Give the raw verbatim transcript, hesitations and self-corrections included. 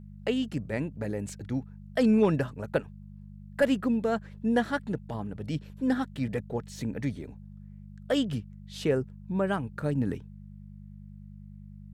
ꯑꯩꯒꯤ bank balance ꯑꯗꯨ ꯑꯩꯉꯣꯟꯗ ꯍꯪꯂꯛꯀꯅꯨ꯫ ꯀꯔꯤꯒꯨꯝꯕ ꯅꯍꯥꯛꯅ ꯄꯥꯝꯂꯕꯗꯤ ꯅꯍꯥꯛꯀꯤ ꯔꯦꯀꯣꯔꯗꯁꯤꯡ ꯑꯗꯨ ꯌꯦꯡꯉꯨ꯫ ꯑꯩꯒꯤ ꯁꯦꯜ ꯃꯔꯥꯡ ꯀꯥꯏꯅ ꯂꯩ꯫